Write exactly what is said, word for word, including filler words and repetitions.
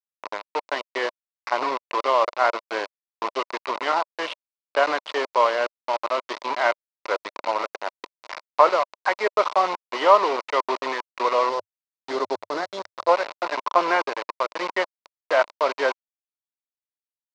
گفتن که هنوز دلار ارز بزرگ دنیا هستش، در نتیجه باید معاملات این ارز و معاملات هست. حالا اگه بخوان ریال رو جاگزین دلار و یورو بکنن این کار امکان نداره، به خاطر اینکه در خارج از